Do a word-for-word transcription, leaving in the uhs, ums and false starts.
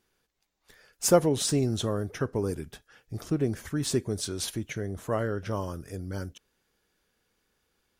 Several scenes are interpolated, including three sequences featuring Friar John in Mantua.